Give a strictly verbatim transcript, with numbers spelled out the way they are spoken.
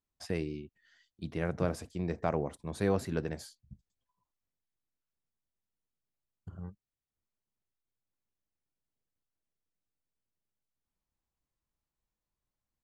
y, y tener todas las skins de Star Wars. No sé vos si lo tenés. Ajá.